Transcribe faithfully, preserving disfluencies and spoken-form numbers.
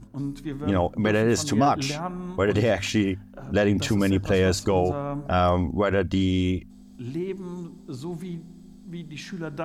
you know, whether it is too much, whether they're actually letting too many players go, um, whether the